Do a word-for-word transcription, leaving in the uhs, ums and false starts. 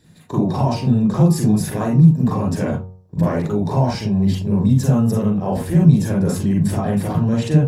GoCaution kautionsfrei mieten konnte. Weil GoCaution nicht nur Mietern, sondern auch Vermietern das Leben vereinfachen möchte,